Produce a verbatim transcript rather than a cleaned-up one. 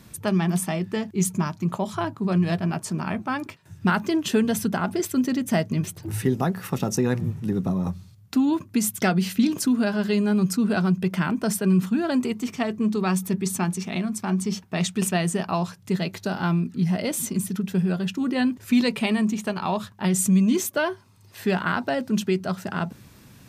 An meiner Seite ist Martin Kocher, Gouverneur der Nationalbank. Martin, schön, dass du da bist und dir die Zeit nimmst. Vielen Dank, Frau Staatssekretärin, liebe Barbara. Du bist, glaube ich, vielen Zuhörerinnen und Zuhörern bekannt aus deinen früheren Tätigkeiten. Du warst ja bis zwanzig einundzwanzig beispielsweise auch Direktor am I H S, Institut für höhere Studien. Viele kennen dich dann auch als Minister für Arbeit und später auch für Arbeit